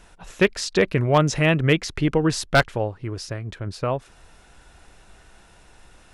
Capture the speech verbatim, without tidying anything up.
A thick stick in one's hand makes people respectful, he was saying to himself.